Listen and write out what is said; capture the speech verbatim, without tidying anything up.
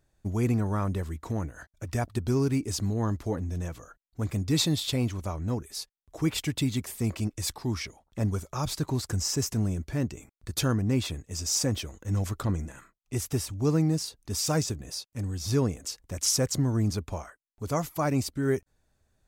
Waiting around every corner, adaptability is more important than ever. When conditions change without notice, quick strategic thinking is crucial. And with obstacles consistently impending, determination is essential in overcoming them. It's this willingness, decisiveness, and resilience that sets Marines apart. With our fighting spirit,